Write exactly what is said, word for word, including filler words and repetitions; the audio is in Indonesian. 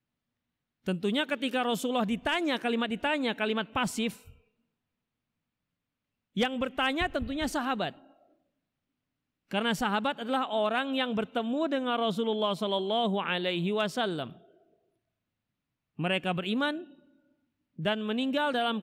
Tentunya ketika Rasulullah ditanya, kalimat ditanya, kalimat pasif, yang bertanya tentunya sahabat. Karena sahabat adalah orang yang bertemu dengan Rasulullah Sallallahu Alaihi Wasallam. Mereka beriman dan meninggal dalam